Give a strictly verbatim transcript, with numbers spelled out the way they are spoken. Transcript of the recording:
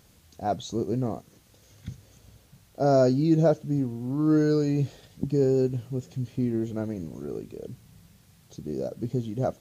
Absolutely not. Uh, you'd have to be really good with computers, and I mean really good, to do that, because you'd have